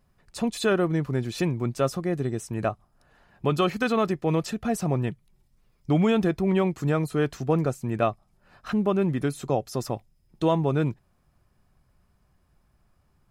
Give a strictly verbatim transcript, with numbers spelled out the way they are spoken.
청취자 여러분이 보내주신 문자 소개해드리겠습니다. 먼저 휴대전화 뒷번호 칠팔삼오님. 노무현 대통령 분향소에 두 번 갔습니다. 한 번은 믿을 수가 없어서, 또 한 번은